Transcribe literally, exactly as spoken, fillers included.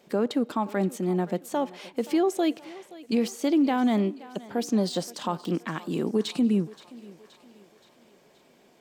go to a conference in and of itself, it feels like you're sitting down and the person is just talking at you, which can be